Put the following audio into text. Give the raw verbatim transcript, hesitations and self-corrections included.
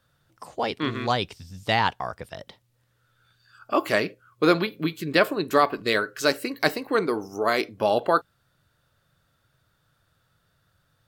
quite mm-hmm. like that arc of it. Okay. Well, then we, we can definitely drop it there, because I think I think we're in the right ballpark.